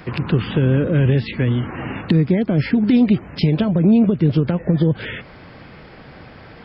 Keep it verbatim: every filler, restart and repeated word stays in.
这都是呃人事原因。对该党修订的前瞻把人不定做大工作。